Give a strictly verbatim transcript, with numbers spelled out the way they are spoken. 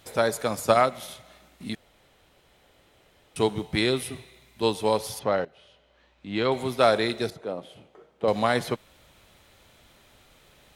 Estais cansados e sob o peso dos vossos fardos, e eu vos darei descanso. Tomai sobre